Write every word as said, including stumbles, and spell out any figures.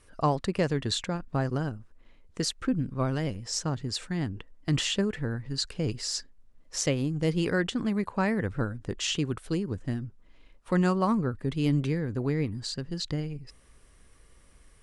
Altogether distraught by love, this prudent varlet sought his friend, and showed her his case, saying that he urgently required of her that she would flee with him, for no longer could he endure the weariness of his days.